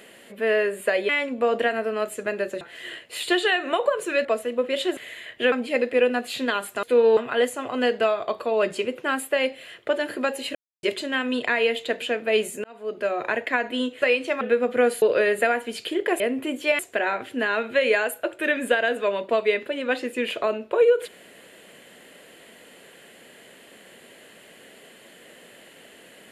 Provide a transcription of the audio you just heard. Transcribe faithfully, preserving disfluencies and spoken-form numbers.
w zajęć, bo od rana do nocy będę coś... Szczerze, mogłam sobie postać, bo pierwsze, że mam dzisiaj dopiero na trzynastą, ale są one do około dziewiętnastej, potem chyba coś z dziewczynami, a jeszcze przewejść znowu do Arkadii. Zajęcia mamy po prostu y, załatwić kilka dzień spraw na wyjazd, o którym zaraz wam opowiem, ponieważ jest już on pojutrze.